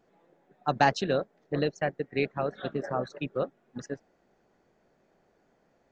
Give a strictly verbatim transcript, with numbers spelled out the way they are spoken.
A bachelor, he lives at the great house with his housekeeper, Missus